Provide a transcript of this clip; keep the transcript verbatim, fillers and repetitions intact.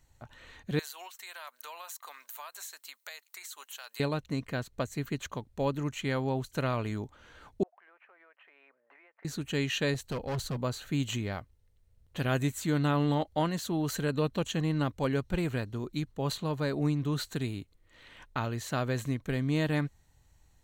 rezultira dolaskom dvadeset pet tisuća djelatnika s pacifičkog područja u Australiju, uključujući dvije tisuće šesto osoba s Fidžija. Tradicionalno, oni su usredotočeni na poljoprivredu i poslove u industriji, ali savezni premijer